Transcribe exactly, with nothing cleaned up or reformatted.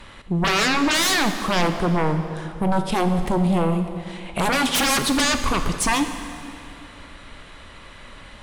"Wow, wow!" cried the mole when he came within hearing. "Any chance of our property?"